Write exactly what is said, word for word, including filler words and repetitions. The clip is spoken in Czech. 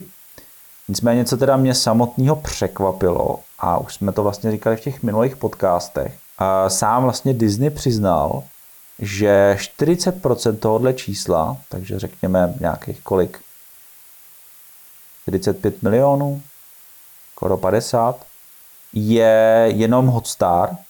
Nicméně, co teda mě samotného překvapilo, a už jsme to vlastně říkali v těch minulých podcastech, sám vlastně Disney přiznal, že čtyřicet procent tohohle čísla, takže řekněme nějakých kolik, čtyřicet pět milionů, skoro padesát, je jenom Hotstar,